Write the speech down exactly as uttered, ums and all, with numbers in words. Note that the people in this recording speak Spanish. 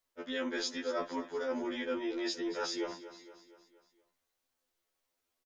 Habían vestido la púrpura murieron en esta invasión.